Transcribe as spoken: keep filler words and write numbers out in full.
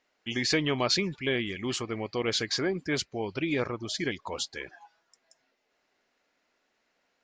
El diseño más simple y el uso de motores excedentes podría reducir el coste.